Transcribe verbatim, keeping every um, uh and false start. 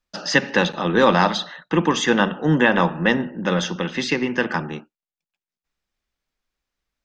Les septes alveolars proporcionen un gran augment de la superfície d'intercanvi.